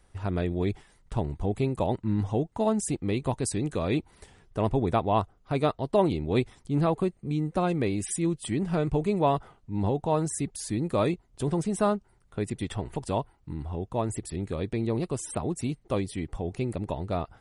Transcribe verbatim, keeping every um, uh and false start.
係咪會同普京講唔好干涉美國嘅選舉？特朗普回答話係噶，我當然會。然後佢面帶微笑轉向普京話唔好干涉選舉，總統先生。佢接住重複咗唔好干涉選舉，並用一個手指對住普京咁講噶。